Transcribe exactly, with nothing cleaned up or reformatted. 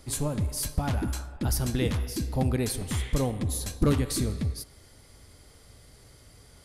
visuales para asambleas, congresos, proms, proyecciones.